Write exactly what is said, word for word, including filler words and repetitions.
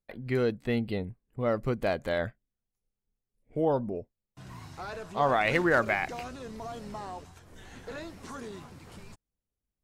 Good thinking. Whoever put that there. Horrible. Alright, here we are back. It ain't pretty.